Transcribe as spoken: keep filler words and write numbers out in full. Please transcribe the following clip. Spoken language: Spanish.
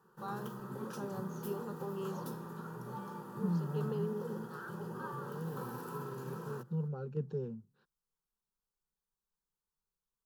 Estoy ansiosa con eso. No sé qué me dijo. Normal que te,